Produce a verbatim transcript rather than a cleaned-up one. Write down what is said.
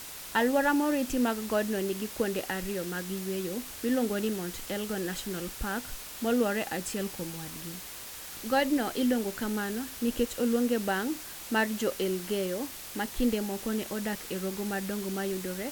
Alwora moriti mag godno nigi kuonde ariyo mag yueyo miluongo ni Mount Elgon National Park moluore achiel kuom wadgi. Godno iluongo kamano nikech oluonge bang' mar Jo-Elgeyo ma kinde moko ne odak e rogo madongo mayudore